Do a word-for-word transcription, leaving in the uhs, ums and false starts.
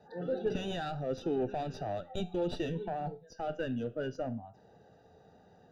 天涯何处芳草，一朵鲜花插在牛粪上嘛。